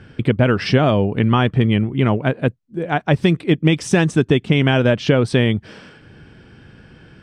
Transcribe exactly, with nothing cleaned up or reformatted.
make a better show, in my opinion. You know, I, I, I think it makes sense that they came out of that show saying,